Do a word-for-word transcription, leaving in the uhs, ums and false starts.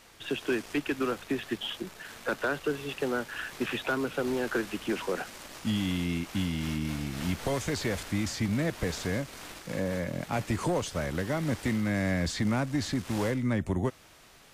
στο επίκεντρο αυτής της κατάστασης και να υφιστάμεθα μια κριτική ως χώρα. Η, η, η υπόθεση αυτή συνέπεσε ε, ατυχώς θα έλεγα με την ε, συνάντηση του Έλληνα Υπουργού